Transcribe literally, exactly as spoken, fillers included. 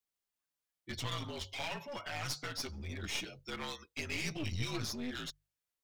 It's one of the most powerful aspects of leadership that will enable you as leaders